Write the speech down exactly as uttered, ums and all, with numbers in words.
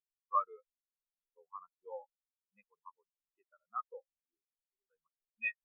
とあるお話を猫に箱に聞けたらなということでございましてですね。